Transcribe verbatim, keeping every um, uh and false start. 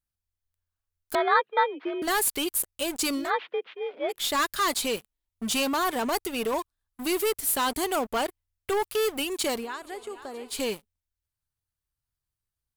કલાત્મક જિમ્નાસ્ટિક્સ એ જિમ્નાસ્ટિક્સની એક શાખા છે જેમાં રમતવીરો વિવિધ સાધનો પર ટૂંકી દિનચર્યા રજૂ કરે છે.